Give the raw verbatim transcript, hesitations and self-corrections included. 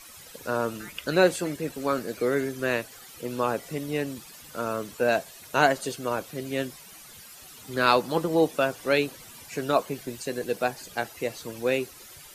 Um, I know some people won't agree with me in my opinion, um, but that's just my opinion. Now, Modern Warfare three should not be considered the best F P S on Wii.